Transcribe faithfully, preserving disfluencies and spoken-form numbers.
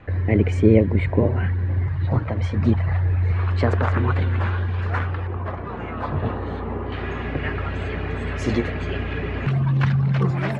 Алексея Гуськова. Он там сидит. Сейчас посмотрим. Сидит.